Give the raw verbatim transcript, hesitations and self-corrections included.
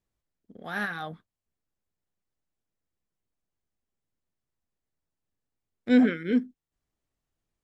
Wow. Hmm.